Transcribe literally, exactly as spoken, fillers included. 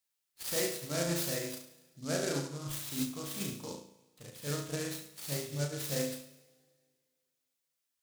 seis nueve seis, nueve uno cinco cinco, tres cero tres, seis nueve seis,